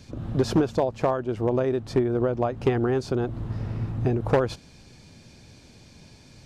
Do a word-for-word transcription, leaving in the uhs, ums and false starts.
dismissed all charges related to the red light camera incident, and of course